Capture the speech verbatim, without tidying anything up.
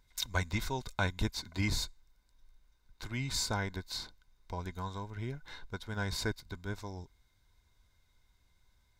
by default I get these three-sided polygons over here, but when I set the bevel